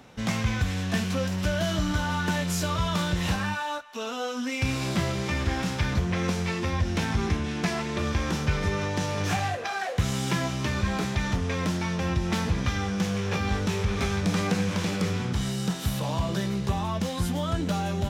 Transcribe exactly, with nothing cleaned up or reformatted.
and put the lights on happily. Hey, hey. Falling baubles one by one.